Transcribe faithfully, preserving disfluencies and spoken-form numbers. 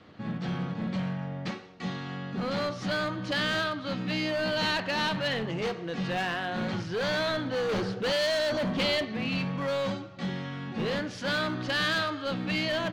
Oh, sometimes I feel like I've been hypnotized under a spell that can't be broke. And sometimes I feel